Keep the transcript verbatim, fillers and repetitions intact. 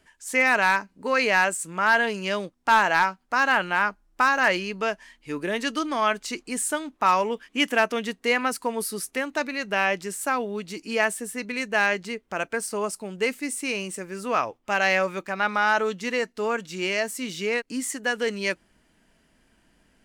Ceará, Goiás, Maranhão, Pará, Paraná, Paraíba, Rio Grande do Norte e São Paulo e tratam de temas como sustentabilidade, saúde e acessibilidade para pessoas com deficiência visual. Para Elvio Canamaro, diretor de E S G e Cidadania